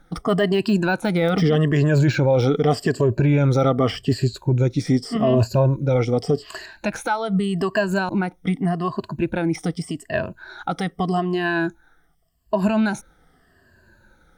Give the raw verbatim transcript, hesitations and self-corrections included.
odkladať nejakých dvadsať eur. Čiže ani bych nezvyšoval, že rastie tvoj príjem, zarábaš tisícku, dvetisíc, mm. ale stále dávaš dvadsať? Tak stále by dokázal mať na dôchodku pripravených sto tisíc eur. A to je podľa mňa ohromná...